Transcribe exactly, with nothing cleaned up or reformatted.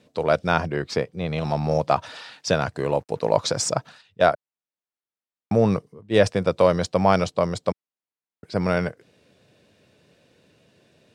tulleet nähdyiksi, niin ilman muuta se näkyy lopputuloksessa. Ja mun viestintätoimisto, mainostoimisto, semmoinen